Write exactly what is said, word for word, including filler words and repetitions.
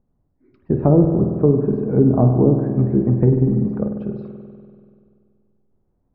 His house was full of his own artwork, including paintings and sculptures.